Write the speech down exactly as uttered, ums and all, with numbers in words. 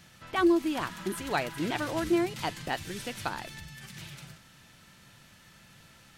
Download the app and see why it's never ordinary at Bet three sixty-five.